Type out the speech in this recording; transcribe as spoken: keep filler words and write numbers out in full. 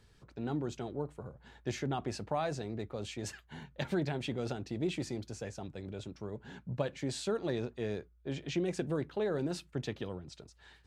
The numbers don't work for her. This should not be surprising because she's, every time she goes on T V, she seems to say something that isn't true, but she certainly, is, is, she makes it very clear in this particular instance.